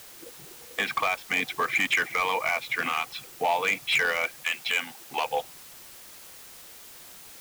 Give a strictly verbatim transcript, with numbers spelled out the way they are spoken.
His classmates were future fellow astronauts Wally Schirra and Jim Lovell.